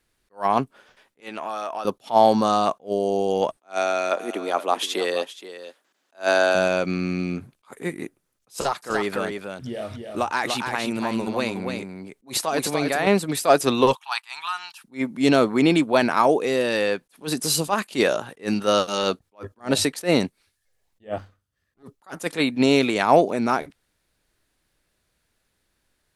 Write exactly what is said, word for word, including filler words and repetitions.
Iran in uh, either Palmer or uh, who do we have last year? Last year? Um, Saka even. even. Yeah, yeah. Like actually like playing actually them on the, them wing. on the wing. We started we to win games to... and we started to look like England. We, you know, we nearly went out. Uh, was it to Slovakia in the like, round of sixteen? Yeah. We were practically nearly out in that.